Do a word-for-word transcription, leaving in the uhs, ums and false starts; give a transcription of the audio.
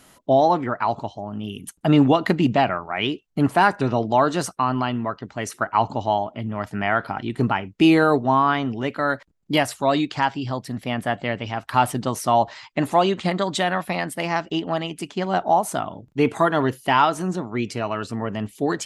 all of your alcohol needs. I mean, what could be better, right? In fact, they're the largest online marketplace for alcohol in North America. You can buy beer, wine, liquor. Yes, for all you Kathy Hilton fans out there, they have Casa del Sol. And for all you Kendall Jenner fans, they have eight one eight Tequila also. They partner with thousands of retailers and more than fourteen